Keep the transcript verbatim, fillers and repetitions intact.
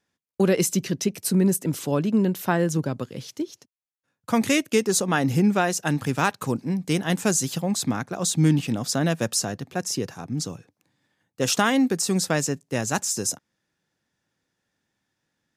Oder ist die Kritik zumindest im vorliegenden Fall sogar berechtigt? Konkret geht es um einen Hinweis an Privatkunden, den ein Versicherungsmakler aus München auf seiner Webseite platziert haben soll. Der Stein bzw. der Satz des